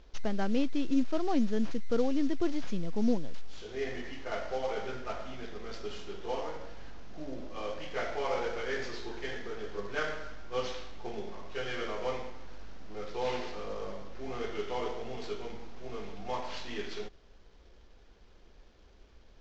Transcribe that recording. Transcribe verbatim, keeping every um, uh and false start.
Shpendameti informoi nxënësit për rolin dhe përgjegjësinë e komunës. Ne jemi pika e parë e vend takimit përmes të qytetarëve, ku uh, pika e parë e referencës kur kemi për një problem është komuna. Kjo neve na bën me thonë uh, punën e kryetarit të komunës e bën punën më të vështirë që